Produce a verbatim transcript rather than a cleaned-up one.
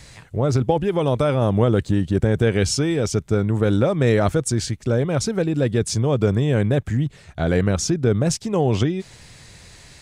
Oui, c'est le pompier volontaire en moi là, qui, qui est intéressé à cette nouvelle-là, mais en fait, c'est, c'est que la M R C Vallée de la Gatineau a donné un appui à la M R C de Masquinongé.